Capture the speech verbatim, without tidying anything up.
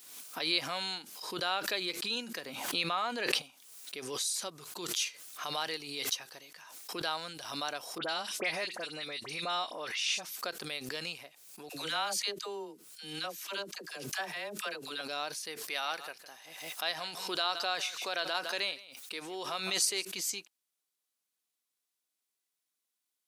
آئیے ہم خدا کا یقین کریں، ایمان رکھیں کہ وہ سب کچھ ہمارے لیے اچھا کرے گا۔ خداوند ہمارا خدا قہر کرنے میں دھیما اور شفقت میں غنی ہے۔ وہ گناہ سے تو نفرت کرتا ہے پر گنہگار سے پیار کرتا ہے۔ آئے ہم خدا کا شکر ادا کریں کہ وہ ہم میں سے کسی